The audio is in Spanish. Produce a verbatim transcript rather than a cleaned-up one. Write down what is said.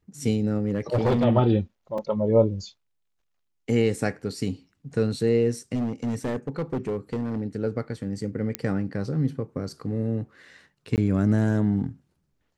Sí, no, mira Como que... J. Mario, como J. Mario Valencia. eh, exacto, sí. Entonces, en, en esa época, pues yo generalmente las vacaciones siempre me quedaba en casa. Mis papás como que iban a, mm,